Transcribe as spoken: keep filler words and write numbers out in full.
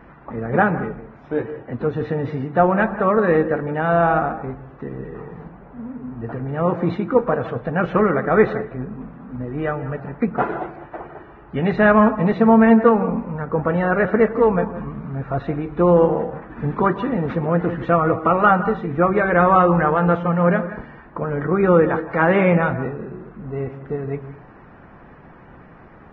era grande. Sí. Entonces se necesitaba un actor de determinada este, determinado físico para sostener solo la cabeza, que medía un metro y pico. Y en ese, en ese momento una compañía de refresco me, me facilitó un coche. En ese momento se usaban los parlantes y yo había grabado una banda sonora con el ruido de las cadenas de, de, de, de